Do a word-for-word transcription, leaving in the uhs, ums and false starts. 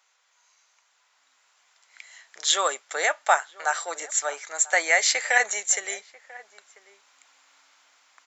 джой пеппа находит своих настоящих родителей